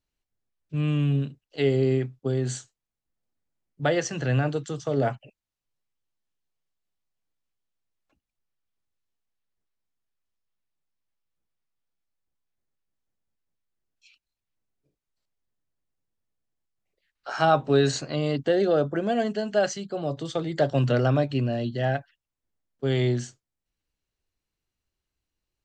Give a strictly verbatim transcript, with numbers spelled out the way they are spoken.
Mm, eh, pues vayas entrenando tú sola. Ajá, pues eh, te digo, primero intenta así como tú solita contra la máquina y ya, pues